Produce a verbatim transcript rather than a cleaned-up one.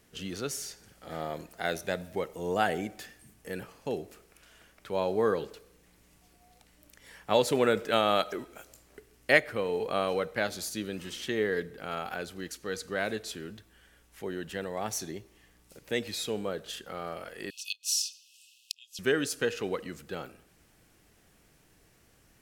Jesus um, as that brought light and hope to our world. I also want to uh, echo uh, what Pastor Stephen just shared uh, as we express gratitude for your generosity. Thank you so much. Uh, it's, it's, it's very special what you've done.